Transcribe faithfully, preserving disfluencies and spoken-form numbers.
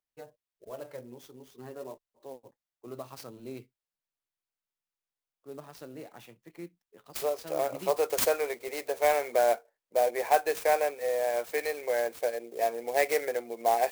ولا كان وصل نص نهائي دوري الابطال. كل ده حصل ليه؟ كل ده حصل ليه؟ عشان فكره خط التسلل الجديد. خط التسلل الجديد ده فعلا بقى بقى بيحدد فعلا فين الم... يعني المهاجم من مع